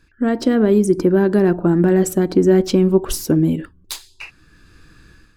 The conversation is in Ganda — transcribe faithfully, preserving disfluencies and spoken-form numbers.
Lwaki abayizi tebaagala kwambala ssaati za kyenvu ku ssomero?